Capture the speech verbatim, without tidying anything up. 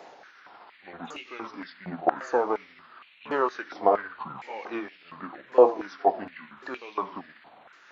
Defense is zero point seven zero six nine four eight zero. Love is fucking two thousand two.